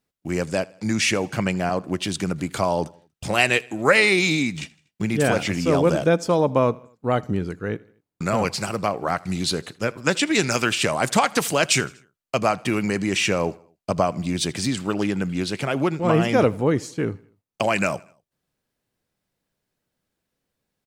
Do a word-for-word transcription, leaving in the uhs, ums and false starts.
We have that new show coming out, which is going to be called Planet Rage. We need yeah, Fletcher to so yell what, that. That's all about rock music, right? No, it's not about rock music. That that should be another show. I've talked to Fletcher about doing maybe a show about music because he's really into music, and I wouldn't well, mind. He's got a voice too. Oh, I know.